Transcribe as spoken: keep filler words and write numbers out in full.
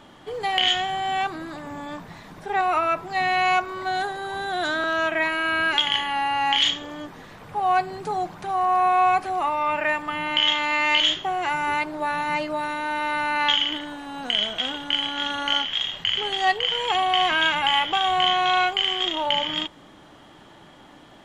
น้ำครอบงำรางคนทุกข์ท้อทรมานปานวายวางเหมือนผ้าบางห่ม